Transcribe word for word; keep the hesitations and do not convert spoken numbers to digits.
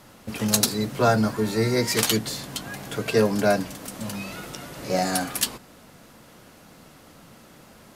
tunaziplan na kuzi execute tokea undani. Mm. Yeah.